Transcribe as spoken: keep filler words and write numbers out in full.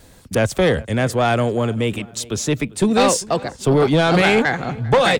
That's fair, and that's why I don't want to make it specific to this. Oh, okay. So we're, you know what okay. I mean? Okay. But